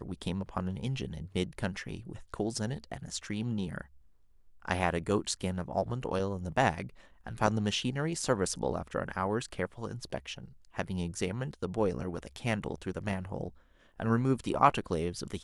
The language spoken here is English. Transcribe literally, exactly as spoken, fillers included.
we came upon an engine in mid-country with coals in it and a stream near. I had a goat skin of almond oil in the bag, and found the machinery serviceable after an hour's careful inspection, having examined the boiler with a candle through the manhole, and removed the autoclaves of the